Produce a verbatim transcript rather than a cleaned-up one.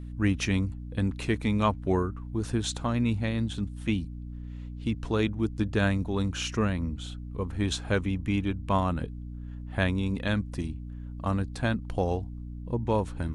Reaching and kicking upward with his tiny hands and feet, he played with the dangling strings of his heavy beaded bonnet, hanging empty on a tent pole above him.